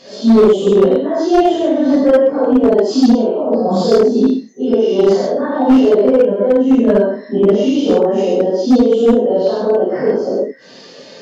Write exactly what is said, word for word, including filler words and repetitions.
企业学院，那企业学院就是跟各地的企业共同设计一个学程，那同学可以根据呢你的需求呢选择企业学院的相关的课程。